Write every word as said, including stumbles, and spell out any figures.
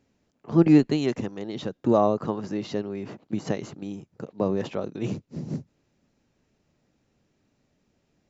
who do you think you can manage a two hour conversation with besides me but we are struggling